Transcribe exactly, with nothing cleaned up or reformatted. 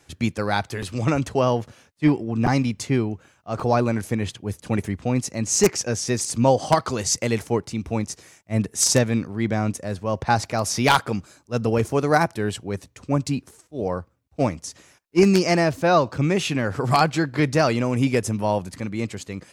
beat the Raptors one on twelve to ninety-two. Uh, Kawhi Leonard finished with twenty-three points and six assists. Mo Harkless added fourteen points and seven rebounds as well. Pascal Siakam led the way for the Raptors with twenty-four points. In the N F L, Commissioner Roger Goodell, you know, when he gets involved, it's going to be interesting.